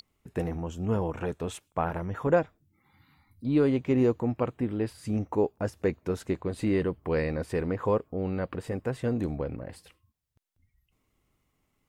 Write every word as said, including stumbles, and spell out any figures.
tenemos nuevos retos para mejorar. Y hoy he querido compartirles cinco aspectos que considero pueden hacer mejor una presentación de un buen maestro.